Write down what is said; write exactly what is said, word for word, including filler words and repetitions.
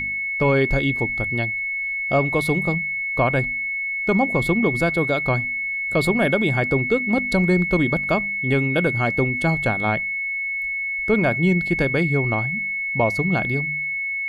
Tôi thay y phục thật nhanh. Ông có súng không? Có đây. Tôi móc khẩu súng lục ra cho gã coi. Khẩu súng này đã bị Hải Tùng tước mất trong đêm tôi bị bắt cóc, nhưng đã được Hải Tùng trao trả lại. Tôi ngạc nhiên khi thấy bấy Hiếu nói, bỏ súng lại đi ông.